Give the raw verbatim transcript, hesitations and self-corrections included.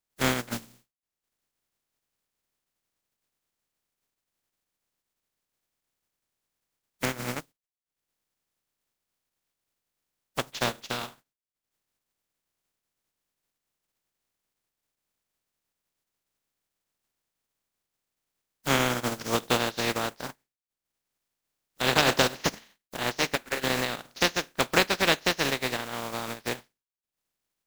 हुँ, हुँ। हुँ, हुँ। अच्छा, अच्छा। हुँ, हुँ। वो तो है, सही बात है। ऐसे कपड़े लेने अच्छे से कपड़े तो फिर अच्छे से लेके जाना होगा हमें फिर।